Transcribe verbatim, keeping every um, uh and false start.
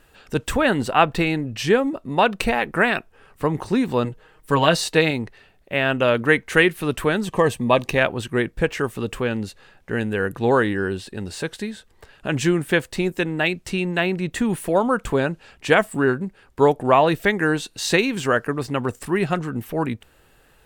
The Twins obtained Jim Mudcat Grant from Cleveland for Les Stain, and a great trade for the Twins. Of course, Mudcat was a great pitcher for the Twins during their glory years in the sixties. On June fifteenth in nineteen ninety-two, former Twin Jeff Reardon broke Rollie Fingers' saves record with number three hundred forty.